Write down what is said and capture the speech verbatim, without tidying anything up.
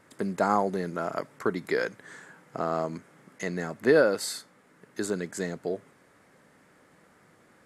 It's been dialed in uh, pretty good. Um, and now this is an example